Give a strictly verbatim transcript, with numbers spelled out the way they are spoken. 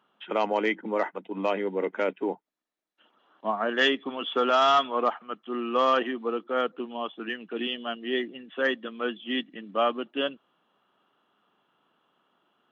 अस्सलामुअलैकुम वरहमतुल्लाहि वबरकातुहू। Waalaikumsalam wa rahmatullahi wa barakatuh. Muslim Kareem, I'm here inside the masjid in Barberton.